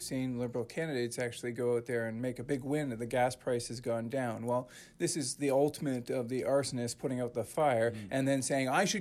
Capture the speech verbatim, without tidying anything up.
seen Liberal candidates actually go out there and make a big win that the gas price has gone down. Well, this is the ultimate of the arsonist putting out the fire mm. and then saying, I should